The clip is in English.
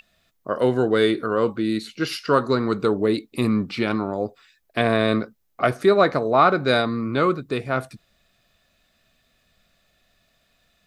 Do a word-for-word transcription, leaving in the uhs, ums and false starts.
are overweight or obese, just struggling with their weight in general. And I feel like a lot of them know that they have to